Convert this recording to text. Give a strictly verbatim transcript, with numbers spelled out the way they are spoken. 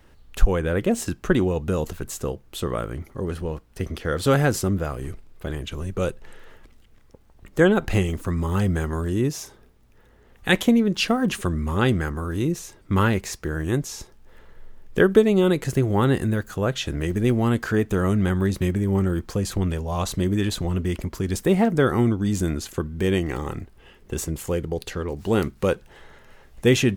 toy that I guess is pretty well built if it's still surviving or was well taken care of. So it has some value financially, but they're not paying for my memories. And I can't even charge for my memories, my experience. They're bidding on it because they want it in their collection. Maybe they want to create their own memories. Maybe they want to replace one they lost. Maybe they just want to be a completist. They have their own reasons for bidding on this inflatable turtle blimp, but they should